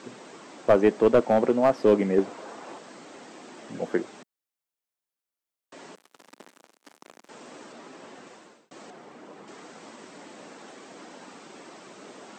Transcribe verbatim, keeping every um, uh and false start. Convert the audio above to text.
fazer toda a compra no açougue mesmo. Bom, foi.